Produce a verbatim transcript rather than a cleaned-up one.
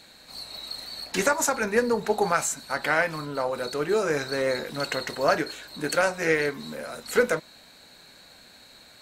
Y estamos aprendiendo un poco más acá en un laboratorio desde nuestro antropodario, detrás de, frente a